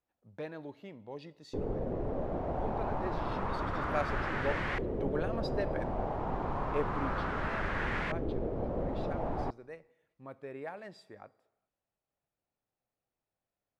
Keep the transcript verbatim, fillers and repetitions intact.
Бен Елохим, Божиите синове. Бунта на тези живи същества с Бог до голяма степен е причина това, че Бог решава да създаде материален свят,